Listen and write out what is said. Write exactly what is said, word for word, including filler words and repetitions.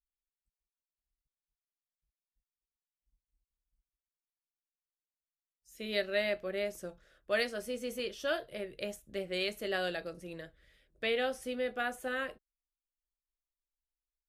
Sí, re, por eso. Por eso, sí, sí, sí. Yo eh, es desde ese lado la consigna. Pero sí me pasa.